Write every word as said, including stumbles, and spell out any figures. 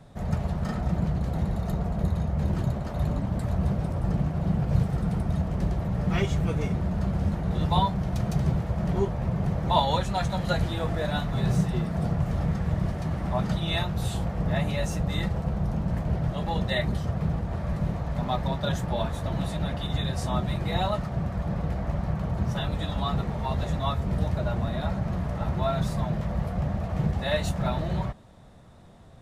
Aí, Chicozinho. Tudo bom? Tudo. Bom, hoje nós estamos aqui operando esse O quinhentos R S D Double Deck Camacão Transporte. Estamos indo aqui em direção a Benguela. Saímos de Luanda por volta de nove e pouca da manhã. Agora são dez para uma.